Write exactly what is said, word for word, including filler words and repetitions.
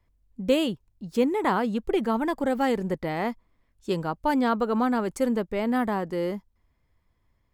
டேய், என்னடா இப்படி கவனக்குறைவா இருந்துட்ட? எங்க அப்பா ஞாபகமா நான் வச்சிருந்த பேனாடா அது.